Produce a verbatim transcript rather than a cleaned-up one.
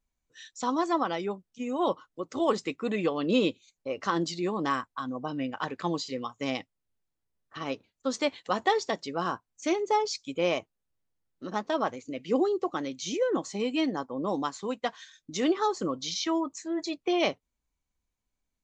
様々な欲求をこう通してくるように、えー感じるようなあの場面があるかもしれません。はい。そして私たちは潜在意識で、またはですね、病院とかね、自由の制限などの、まあそういったじゅうにハウスの事象を通じて、